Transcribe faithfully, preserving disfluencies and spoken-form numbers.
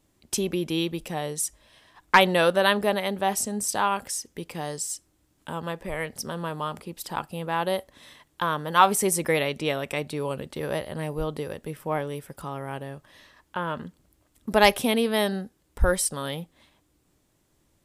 T B D, because I know that I'm going to invest in stocks because uh, my parents, my, my mom keeps talking about it. Um, and obviously it's a great idea. Like, I do want to do it, and I will do it before I leave for Colorado. Um, but I can't even personally